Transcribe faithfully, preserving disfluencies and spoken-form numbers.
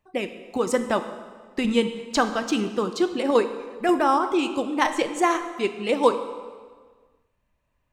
đẹp của dân tộc. Tuy nhiên, trong quá trình tổ chức lễ hội, đâu đó thì cũng đã diễn ra việc lễ hội